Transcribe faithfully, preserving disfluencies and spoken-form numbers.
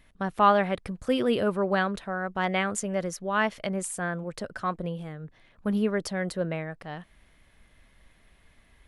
My father had completely overwhelmed her by announcing that his wife and his son were to accompany him when he returned to America.